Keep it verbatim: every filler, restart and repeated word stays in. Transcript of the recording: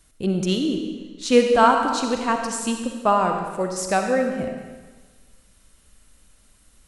Indeed, she had thought that she would have to seek afar before discovering him.